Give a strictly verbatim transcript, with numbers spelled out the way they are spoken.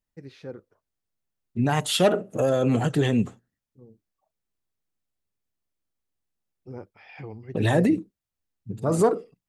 ناحية الشرق. من ناحية الشرق آه، المحيط الهندي. مم. لا، هو المحيط الهادي. الهادي. بتهزر.